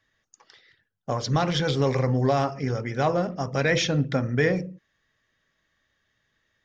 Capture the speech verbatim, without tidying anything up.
Als marges del Remolar i la Vidala apareixen també